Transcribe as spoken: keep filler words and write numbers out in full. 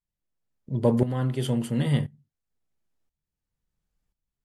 बब्बू मान के सॉन्ग सुने हैं?